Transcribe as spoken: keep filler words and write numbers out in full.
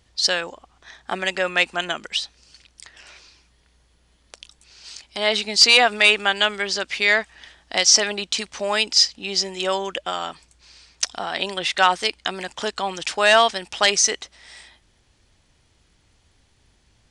So I'm going to go make my numbers. And as you can see, I've made my numbers up here at seventy-two points using the old uh, uh, English Gothic. I'm going to click on the twelve and place it